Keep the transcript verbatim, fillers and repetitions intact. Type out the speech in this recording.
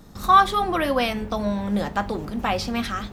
ข้อช่วงบริเวณตรงเหนือตาตุ่มขึ้นไปใช่ไหมคะ